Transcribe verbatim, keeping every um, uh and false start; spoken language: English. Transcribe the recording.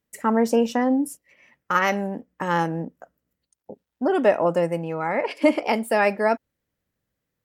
conversations. I'm um, a little bit older than you are. And so I grew up